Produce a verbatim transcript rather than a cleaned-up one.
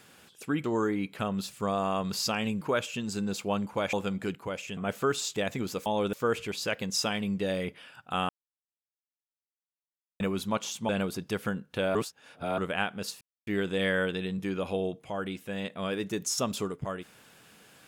Three story comes from signing questions in this one question. All of them good questions. My first day, I think it was the follower, the first or second signing day. Um, and it was much smaller. And it was a different uh, sort of atmosphere there. They didn't do the whole party thing. Oh, they did some sort of party.